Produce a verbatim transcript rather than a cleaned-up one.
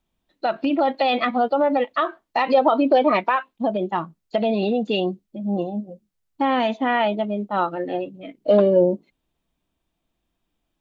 แบบพี่เพิร์ดเป็นอ่ะเพิร์ดก็ไม่เป็นเอ้าแป๊บเดียวพอพี่เพิร์ดหายปั๊บเธอเป็นต่อจะเป็นอย่างนี้จริงๆเป็นอย่างนี้ใช่ใช่จะเป็นต่อกันเลยเนี่ยเออ